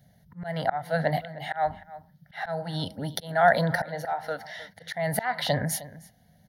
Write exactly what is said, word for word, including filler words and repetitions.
money off of, and, and how how we, we gain our income is off of the transactions